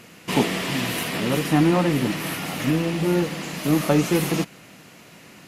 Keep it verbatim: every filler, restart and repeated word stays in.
വളരെ ക്ഷമയോടെ ഇരിക്കണം. അതിനുമുമ്പ് പൈസ എടുത്തിട്ട്